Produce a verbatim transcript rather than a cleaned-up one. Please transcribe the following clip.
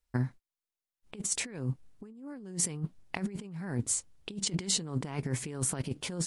It's true, when you are losing, everything hurts. Each additional dagger feels like it kills